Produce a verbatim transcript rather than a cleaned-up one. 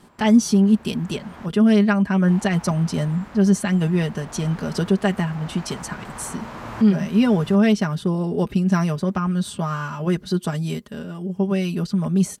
担心一点点，我就会让他们在中间就是三个月的间隔的时候就再带他们去检查一次。对，因为我就会想说我平常有时候帮他们刷，我也不是专业的，我会不会有什么 miss